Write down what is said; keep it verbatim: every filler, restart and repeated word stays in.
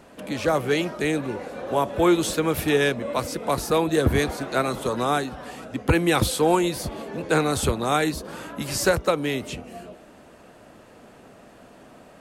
Que já vem tendo o apoio do Sistema Fieb, participação de eventos internacionais, de premiações internacionais e que certamente